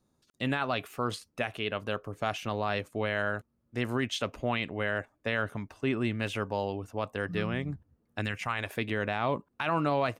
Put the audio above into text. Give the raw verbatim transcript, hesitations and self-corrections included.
in that like first decade of their professional life where they've reached a point where they are completely miserable with what they're doing mm. and they're trying to figure it out. I don't know. I,